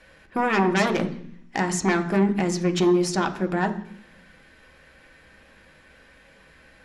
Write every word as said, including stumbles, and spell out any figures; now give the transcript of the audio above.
Who are invited? Asked Malcolm as Virginia stopped for breath.